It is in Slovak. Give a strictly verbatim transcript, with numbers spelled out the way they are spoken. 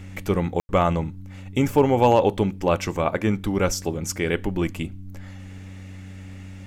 Viktorom Orbánom. Informovala o tom tlačová agentúra Slovenskej republiky.